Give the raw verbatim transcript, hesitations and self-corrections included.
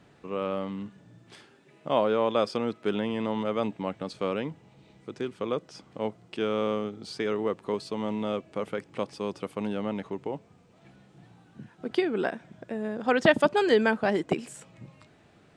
Ja, jag läser en utbildning inom eventmarknadsföring för tillfället och ser Webcoast som en perfekt plats att träffa nya människor på. Vad kul. Har du träffat någon ny människa hittills?